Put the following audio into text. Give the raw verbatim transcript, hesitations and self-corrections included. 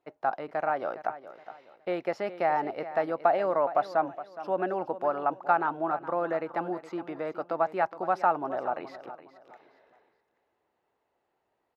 eikä rajoita. Eikä sekään, että jopa Euroopassa, Suomen ulkopuolella, kananmunat, broilerit ja muut siipiveikot ovat jatkuva salmonellariski.